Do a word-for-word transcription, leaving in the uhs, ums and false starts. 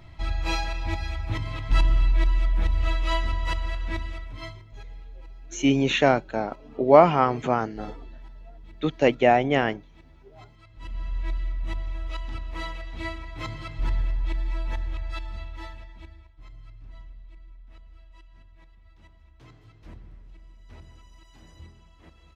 Sinkishaka uwahamvana tutajyanyanye.